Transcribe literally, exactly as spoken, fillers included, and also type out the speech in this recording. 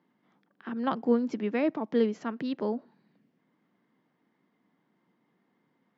I'm not going to be very popular with some people.